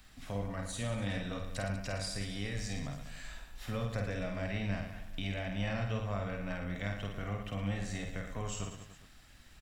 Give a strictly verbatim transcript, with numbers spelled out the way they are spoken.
formazione l'ottantaseiesima flotta della Marina iraniana, dopo aver navigato per otto mesi e percorso